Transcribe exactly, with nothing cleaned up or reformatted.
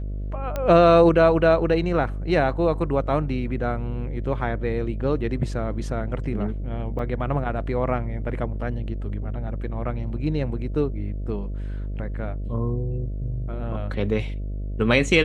Uh, udah udah udah inilah. Ya, aku aku dua tahun di bidang itu H R D legal, jadi bisa bisa ngerti lah hmm. uh, bagaimana menghadapi orang yang tadi kamu tanya gitu, gimana ngadepin orang yang begini yang begitu gitu mereka. Oh, uh, oke deh. Lumayan sih